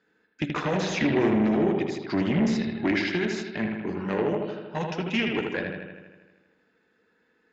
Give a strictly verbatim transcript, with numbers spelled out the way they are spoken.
because you will know its dreams and wishes and will know how to deal with them.